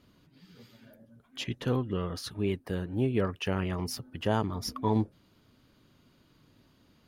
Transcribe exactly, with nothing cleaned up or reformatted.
Two toddlers with New York Giants pajamas on.